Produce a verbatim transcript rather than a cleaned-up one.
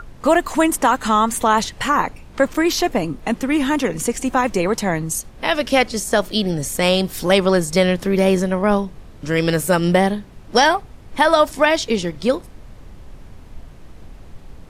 Go to quince.com slash pack for free shipping and three sixty-five day returns. Ever catch yourself eating the same flavorless dinner three days in a row? Dreaming of something better? Well, HelloFresh is your guilt